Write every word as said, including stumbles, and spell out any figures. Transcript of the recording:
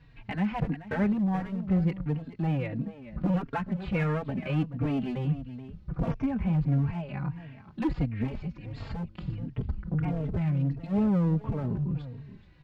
and I had an early morning visit with Lynn, who looked like a cherub and ate greedily. He still has no hair. Lucy dresses him so cute, and he's wearing Euro clothes.